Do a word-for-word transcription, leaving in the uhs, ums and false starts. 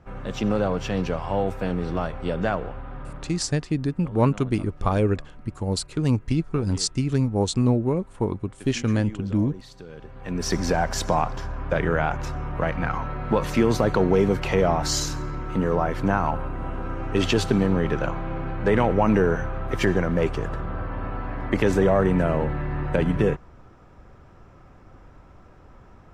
that you know that will change your whole family's life. Yeah, that one. He said he didn't want to be a pirate because killing people and stealing was no work for a good fisherman to do. In this exact spot that you're at right now, what feels like a wave of chaos in your life now is just a memory to them. They don't wonder if you're going to make it because they already know that you did.